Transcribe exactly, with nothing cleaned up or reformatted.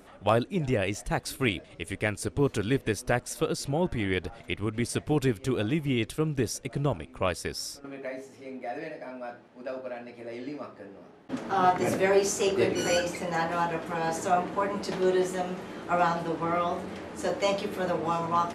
While India is tax-free, if you can support to lift this tax for a small period, it would be supportive to alleviate from this economic crisis. Uh, this very sacred place in Anuradhapura, so important to Buddhism around the world. So thank you for the warm welcome.